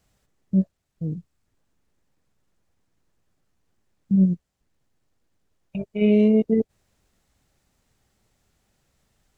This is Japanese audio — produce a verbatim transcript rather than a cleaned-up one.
うん、うん、うん。えー、